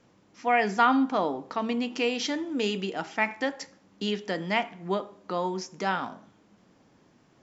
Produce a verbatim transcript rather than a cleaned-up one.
For example, communication may be affected if the network goes down